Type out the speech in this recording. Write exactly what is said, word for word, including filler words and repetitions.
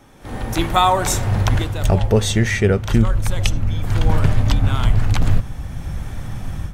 Team Powers, you get that. I'll bust your shit up too. Starting section B four and B nine.